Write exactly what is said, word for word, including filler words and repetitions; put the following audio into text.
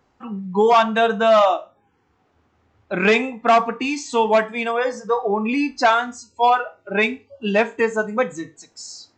go under the ring properties. So what we know is the only chance for ring left is nothing but Z six.